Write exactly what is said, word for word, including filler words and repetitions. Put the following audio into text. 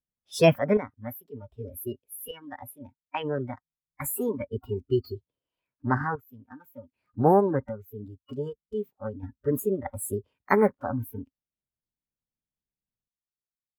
Chef ꯑꯗꯨꯅ ꯃꯁꯤꯒꯤ ꯃꯊꯦꯜ ꯑꯁꯤ ꯁꯦꯝꯕ ꯑꯁꯤꯅ ꯑꯩꯉꯣꯟꯗ ꯑꯁꯦꯡꯕ ꯏꯊꯤꯜ ꯄꯤꯈꯤ꯫ ꯃꯍꯥꯎꯁꯤꯡ ꯑꯃꯁꯨꯡ ꯃꯑꯣꯡ ꯃꯇꯧꯁꯤꯡꯒꯤ ꯀ꯭ꯔꯤꯌꯦꯇꯤꯚ ꯑꯣꯏꯅ ꯄꯨꯟꯁꯤꯟꯕ ꯑꯁꯤ ꯑꯉꯛꯄ ꯑꯃꯁꯨꯡ